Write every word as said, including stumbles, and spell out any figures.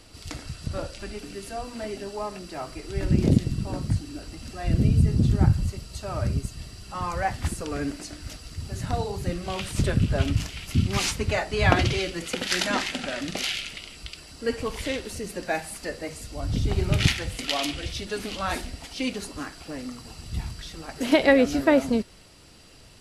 But, but if there's only the one dog, it really is important that they play, and these interactive toys are excellent. There's holes in most of them. Once they get the idea that if we knock them, Little Toots is the best at this one. She loves this one, but she doesn't like she doesn't like playing with the dog. She likes. Oh, yeah, she's very snoopy.